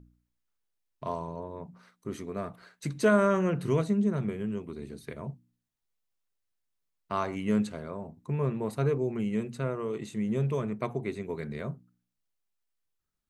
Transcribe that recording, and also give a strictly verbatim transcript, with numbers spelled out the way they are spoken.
아, 그러시구나. 직장을 들어가신 지는 한 몇 년 정도 되셨어요? 아, 이 년 차요? 그러면 뭐 사대 보험을 이 년 차로, 지금 이 년 동안 받고 계신 거겠네요?